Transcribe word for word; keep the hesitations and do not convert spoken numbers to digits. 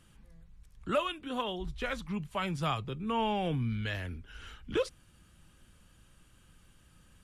Lo and behold, Jazz Group finds out that, no, man, this